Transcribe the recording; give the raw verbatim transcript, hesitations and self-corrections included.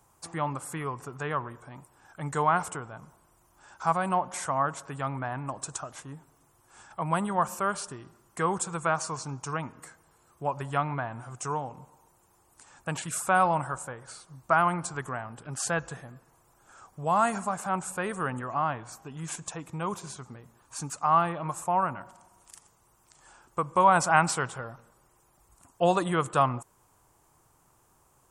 beyond the field that they are reaping, and go after them. Have I not charged the young men not to touch you? And when you are thirsty, go to the vessels and drink what the young men have drawn." Then she fell on her face, bowing to the ground, and said to him, "Why have I found favor in your eyes, that you should take notice of me, since I am a foreigner?" But Boaz answered her, "All that you have done